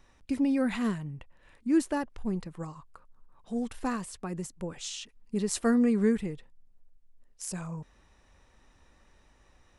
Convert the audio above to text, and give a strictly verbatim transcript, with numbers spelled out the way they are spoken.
Give me your hand. Use that point of rock. Hold fast by this bush. It is firmly rooted. So.